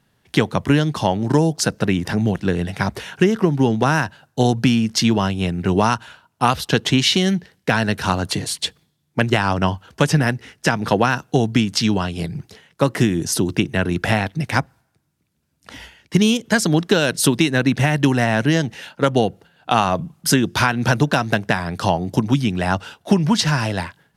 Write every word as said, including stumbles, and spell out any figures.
เกี่ยวกับเรื่องของโรคสตรีทั้งหมดเลยนะครับเรียกรวมๆว่า โอ บี จี วาย เอ็น หรือว่า obstetrician gynecologist มันยาวเนาะเพราะฉะนั้นจำคำว่า โอ บี จี วาย เอ็น ก็คือสูตินรีแพทย์นะครับทีนี้ถ้าสมมุติเกิดสูตินรีแพทย์ดูแลเรื่องระบบสืบพันธุ์พันธุกรรมต่างๆของคุณผู้หญิงแล้วคุณผู้ชายล่ะ